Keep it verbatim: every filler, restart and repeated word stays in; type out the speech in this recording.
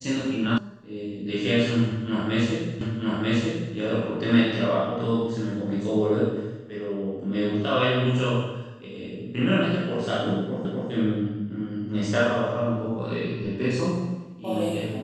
haciendo gimnasio, eh, dejé hace un- unos meses, unos meses, y ahora por tema de trabajo y todo se me complicó volver, pero me gustaba ir mucho, eh, primeramente por salud, porque, porque mm, mm, necesitaba bajar un poco de, de peso, y Ok. después